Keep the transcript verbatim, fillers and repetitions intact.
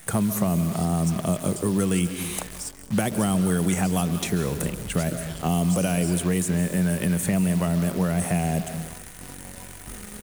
come from um, a, a really background where we had a lot of material things, right? Um, but I was raised in a, in a, in a family environment where I had